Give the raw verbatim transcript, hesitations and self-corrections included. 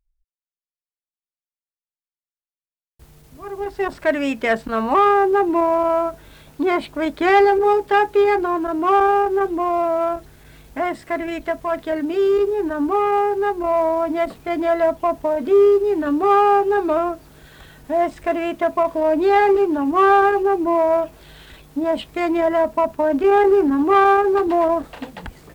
Varvas karvytės namo, namo, nešk vaikėlė malta pieno namo, namo. Es karvytė po kelminį namo, namo, nes pienelio po podinį namo, namo. Es karvytė po klonėlį namo, namo, nešk pienelio po podėlį namo, namo.